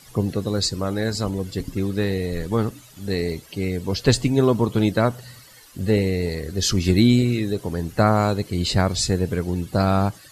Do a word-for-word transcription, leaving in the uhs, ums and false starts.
com totes les setmanes, amb l'objectiu de, bueno, de que vostès tinguin l'oportunitat de, de suggerir, de comentar, de queixar-se, de preguntar,